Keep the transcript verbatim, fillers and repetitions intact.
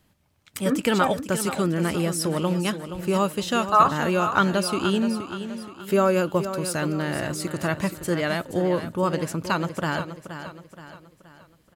Jag tycker de här åtta sekunderna är så långa. För jag har försökt ja. det här. Jag andas ju in. För jag har ju gått hos en eh, psykoterapeut tidigare. Och då har vi liksom tränat på det här.